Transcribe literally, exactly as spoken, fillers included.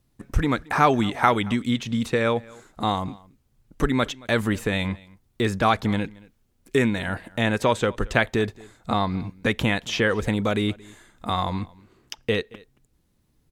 pretty much how we how we do each detail. Um, pretty much everything is documented in there, and it's also protected. Um, they can't share it with anybody. Um, it